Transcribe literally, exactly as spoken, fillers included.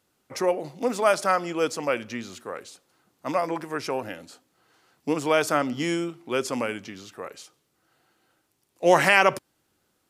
Trouble? When was the last time you led somebody to Jesus Christ? I'm not looking for a show of hands. When was the last time you led somebody to Jesus Christ? Or had a